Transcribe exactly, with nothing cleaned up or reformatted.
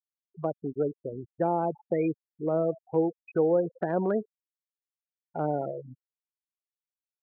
about some great things: God, faith, love, hope, joy, family. Um,